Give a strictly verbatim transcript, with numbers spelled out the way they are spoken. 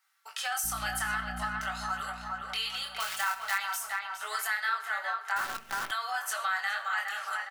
मुख्य समाचार पत्रहरू डेली पंजाब टाइम्स, रोजाना प्रवक्ता, नव जमाना आदि हुन्।